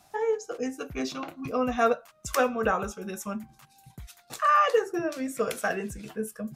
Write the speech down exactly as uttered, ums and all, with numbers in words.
So it's official. We only have twelve more dollars for this one. Ah, that's gonna be so exciting to get this come